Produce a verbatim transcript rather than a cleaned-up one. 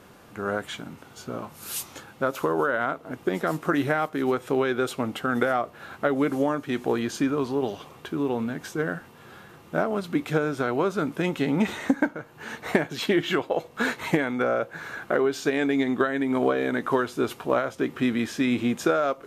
direction. So that's where we're at. I think I'm pretty happy with the way this one turned out. I would warn people, you see those little two little nicks there? That was because I wasn't thinking as usual, and uh, I was sanding and grinding away, and of course this plastic P V C heats up